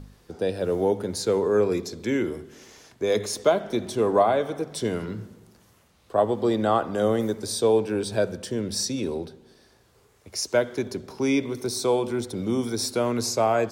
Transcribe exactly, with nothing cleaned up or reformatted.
that they had awoken so early to do. They expected to arrive at the tomb, probably not knowing that the soldiers had the tomb sealed, expected to plead with the soldiers to move the stone aside